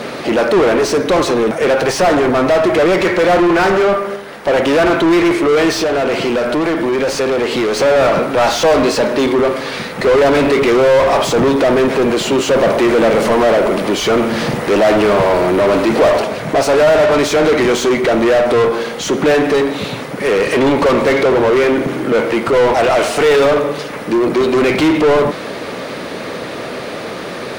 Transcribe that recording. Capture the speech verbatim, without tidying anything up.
legislatura. En ese entonces era tres años el mandato y que había que esperar un año para que ya no tuviera influencia en la legislatura y pudiera ser elegido. Esa era la razón de ese artículo, que obviamente quedó absolutamente en desuso a partir de la reforma de la Constitución del año noventa y cuatro. Más allá de la condición de que yo soy candidato suplente, eh, en un contexto, como bien lo explicó Alfredo, de un, de, de un equipo